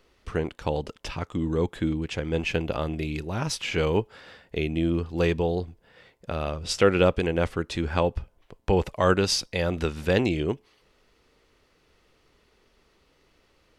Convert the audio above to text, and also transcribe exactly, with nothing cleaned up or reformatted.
print called Takuroku, which I mentioned on the last show, a new label uh, started up in an effort to help both artists and the venue.